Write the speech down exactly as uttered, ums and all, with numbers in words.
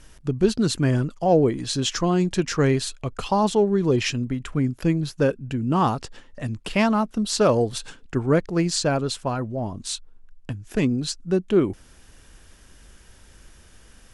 The businessman always is trying to trace a causal relation between things that do not and cannot themselves directly satisfy wants and things that do.